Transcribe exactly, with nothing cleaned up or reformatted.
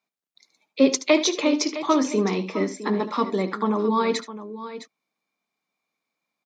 It educated policymakers and the public on a wide